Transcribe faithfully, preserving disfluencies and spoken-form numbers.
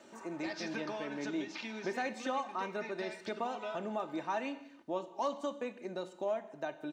in the Indian Premier League. Besides Shaw, Andhra Pradesh skipper Hanuma Vihari was also picked in the squad that will